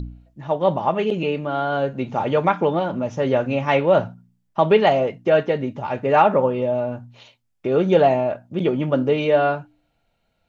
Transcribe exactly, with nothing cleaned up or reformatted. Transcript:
không có bỏ mấy cái game uh, điện thoại vô mắt luôn á, mà sao giờ nghe hay quá à. Không biết là chơi trên điện thoại cái đó rồi uh, kiểu như là ví dụ như mình đi uh,